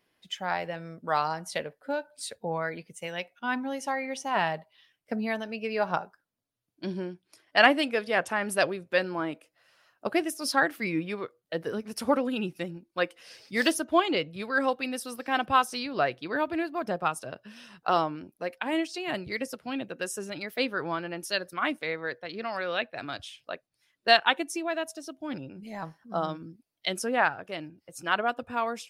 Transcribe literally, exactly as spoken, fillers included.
to try them raw instead of cooked. Or you could say like, oh, I'm really sorry you're sad. Come here and let me give you a hug. Mm-hmm. And I think of, yeah, times that we've been like, okay, this was hard for you. You were like the tortellini thing. Like, you're disappointed. You were hoping this was the kind of pasta you like. You were hoping it was bow tie pasta. Um, like, I understand you're disappointed that this isn't your favorite one. And instead it's my favorite that you don't really like that much. Like that, I could see why that's disappointing. Yeah. Mm-hmm. Um, and so, yeah, again, it's not about the power